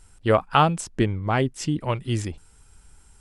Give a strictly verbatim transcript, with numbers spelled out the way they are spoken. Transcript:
Your aunt's been mighty uneasy.